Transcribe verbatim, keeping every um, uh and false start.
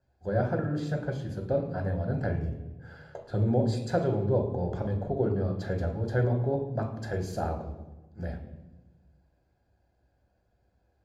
먹어야 하루를 시작할 수 있었던 아내와는 달리 저는 뭐 시차 적응도 없고 밤에 코 골며 잘 자고 잘 먹고 막 잘 싸고 네.